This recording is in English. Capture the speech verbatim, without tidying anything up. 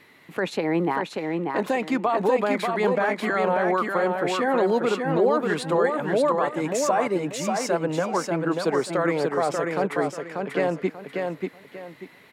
for sharing that. For sharing that. And thank you, Bob Wilbanks, for being back here on iWorkFriend, for sharing a little bit more of your story and more about the exciting G seven networking groups that are starting across the country. Again, people, again, people, again, people.